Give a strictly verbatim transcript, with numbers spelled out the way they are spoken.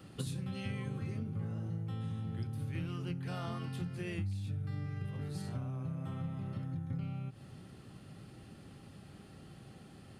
She knew him well, could feel the contradiction of his heart.